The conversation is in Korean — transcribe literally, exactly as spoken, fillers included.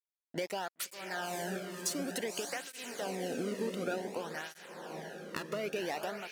내가 아프거나 친구들에게 따돌림당해 울고 돌아오거나 아빠에게 야단 맞고